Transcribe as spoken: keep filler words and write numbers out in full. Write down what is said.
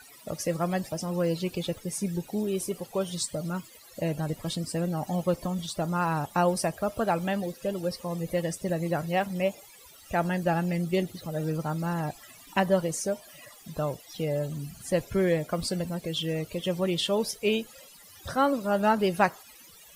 Donc, c'est vraiment une façon de voyager que j'apprécie beaucoup et c'est pourquoi, justement, euh, dans les prochaines semaines, on, on retourne justement à, à Osaka. Pas dans le même hôtel où est-ce qu'on était resté l'année dernière, mais quand même dans la même ville puisqu'on avait vraiment adoré ça. Donc, euh, c'est un peu comme ça maintenant que je, que je vois les choses et prendre vraiment des vacances.